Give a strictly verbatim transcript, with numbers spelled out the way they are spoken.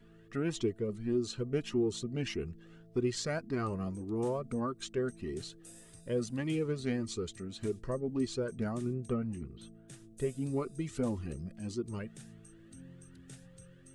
Characteristic of his habitual submission that he sat down on the raw, dark staircase, as many of his ancestors had probably sat down in dungeons, taking what befell him as it might.